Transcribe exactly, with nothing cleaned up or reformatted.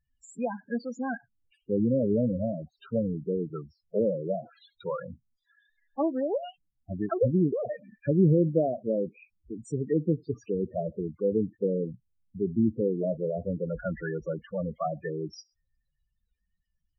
Yeah, this was not. Well, you know, we only have twenty days of oil left, Tori. Oh, really? Have you, oh, have you, have you heard that, like, it's, it's just a scary package. I think the, the diesel level, I think, in the country is like twenty-five days.